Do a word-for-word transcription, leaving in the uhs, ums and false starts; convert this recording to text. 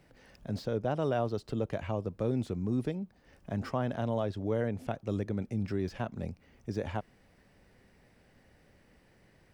And so that allows us to look at how the bones are moving and try and analyze where, in fact, the ligament injury is happening. Is it happening?